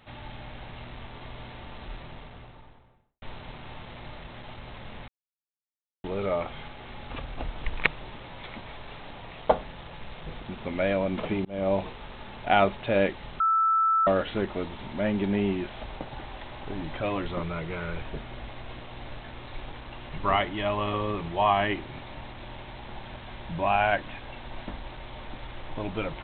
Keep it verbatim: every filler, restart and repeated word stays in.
Lid off. This is the male and female Aztec cichlids, manganese. Look at the colors on that guy. Bright yellow and white, black, a little bit of